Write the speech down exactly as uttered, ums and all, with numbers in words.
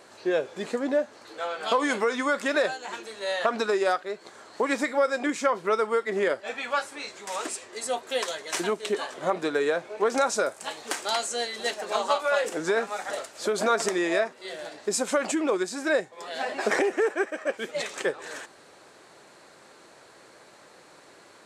Yeah, did you come in there? No, no. How are you, brother? You work in there? Alhamdulillah. Alhamdulillah, Yaqi. What do you think about the new shops, brother, working here? Maybe what sweet do you want? It's okay, like it's okay. Alhamdulillah, yeah. Where's Nasser? Nasser, he left about half five. Is it? So it's nice in here, yeah? Yeah. It's a French room, though, this, isn't it? Yeah. Okay.